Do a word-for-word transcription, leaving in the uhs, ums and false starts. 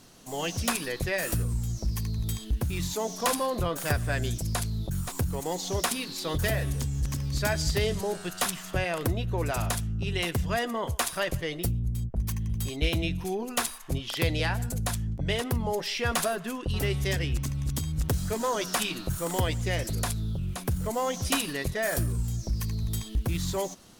Monty l'est-elle? Ils sont comment dans ta famille? Comment sont-ils, sont-elles? Ça c'est mon petit frère Nicolas, il est vraiment très pénible. Il n'est ni cool, ni génial, même mon chien Badou, il est terrible. Comment est-il? Comment est-elle? Comment est-il? Est-elle? Ils sont